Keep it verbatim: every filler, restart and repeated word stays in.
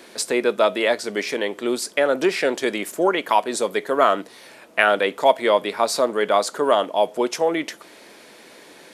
stated that the exhibition includes, in addition to the forty copies of the Quran and a copy of the Hassan Rida's Quran, of which only two